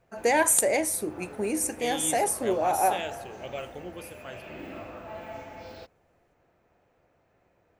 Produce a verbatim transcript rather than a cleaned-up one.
ter acesso, e com isso você tem isso, acesso é um a... acesso. Agora, como você faz...